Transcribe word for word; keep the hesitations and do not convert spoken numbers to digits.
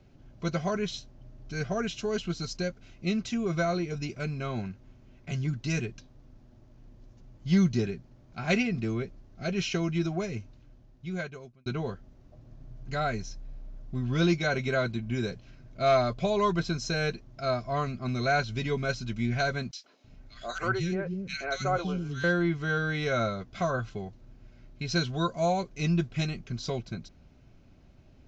But the hardest, the hardest choice was to step into a valley of the unknown. And you did it. You did it. I didn't do it. I just showed you the way. You had to open the door. Guys, we really got to get out to do that. Uh, Paul Orbison said uh, on, on the last video message, if you haven't I heard it yet, and I thought it was very, very uh, powerful. He says, we're all independent consultants.